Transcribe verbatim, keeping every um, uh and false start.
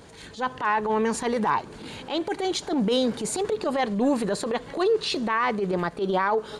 já pagam a mensalidade. É importante também que sempre que houver dúvida sobre a quantidade de material,